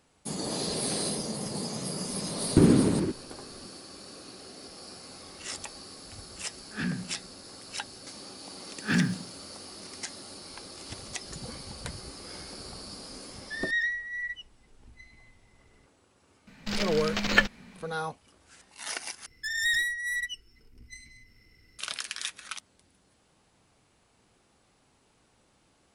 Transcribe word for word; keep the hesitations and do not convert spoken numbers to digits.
It'll work for now.